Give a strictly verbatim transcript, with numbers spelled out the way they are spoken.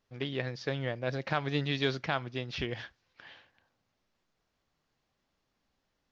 力也很深远，但是看不进去就是看不进去。